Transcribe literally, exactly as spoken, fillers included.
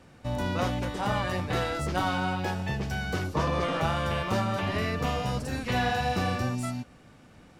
But the time is not, for I'm unable to guess